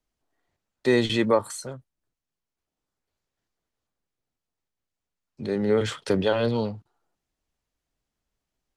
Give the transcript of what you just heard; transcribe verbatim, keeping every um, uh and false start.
P S G Barça, deux mille, ouais, je crois que t'as bien raison.